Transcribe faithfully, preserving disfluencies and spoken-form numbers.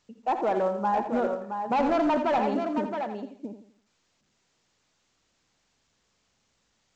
casualón, más, no, más, más normal para más mí. normal para mí.